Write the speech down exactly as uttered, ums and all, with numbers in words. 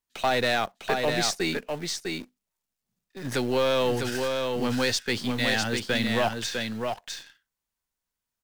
played out, played but obviously, out. But obviously, the world, the world, when we're speaking when now, we're speaking has been now rocked. Has been rocked.